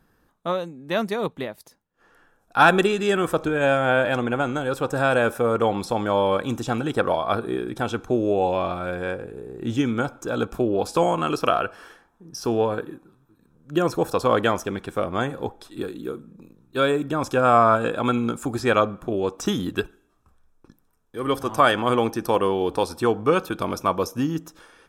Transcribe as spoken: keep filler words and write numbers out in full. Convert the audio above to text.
Det har inte jag upplevt. Nej, men det, det är nog för att du är en av mina vänner. Jag tror att det här är för dem som jag inte känner lika bra. Kanske på gymmet eller på stan eller sådär. Så ganska ofta så har jag ganska mycket för mig. Och jag, jag, jag är ganska ja, men, fokuserad på tid. Jag vill ofta ja. tajma hur lång tid tar det att ta sig till jobbet. Hur tar man snabbast dit?